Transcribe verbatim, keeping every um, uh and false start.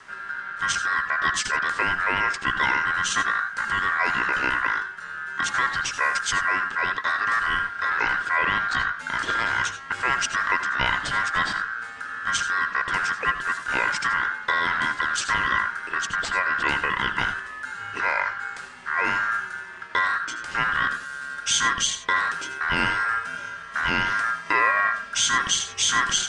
This This Six, six, six.